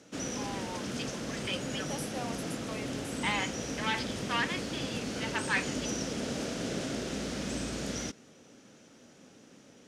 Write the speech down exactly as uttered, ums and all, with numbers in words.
cinco por cento. Alimentação, essas coisas. É, eu acho que só nesse, nessa parte assim.